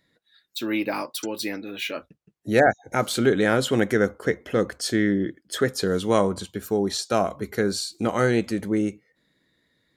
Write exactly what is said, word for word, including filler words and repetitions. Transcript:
to read out towards the end of the show. Yeah, absolutely. I just want to give a quick plug to Twitter as well, just before we start, because not only did we